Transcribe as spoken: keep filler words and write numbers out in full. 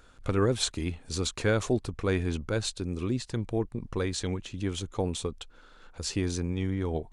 Paderewski is as careful to play his best in the least important place in which he gives a concert as he is in New York.